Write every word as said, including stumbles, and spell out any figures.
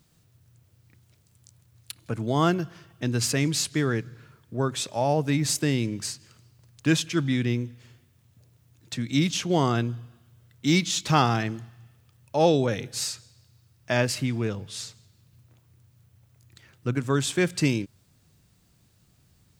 But one and the same Spirit works all these things, distributing to each one, each time, always, as He wills. Look at verse fifteen.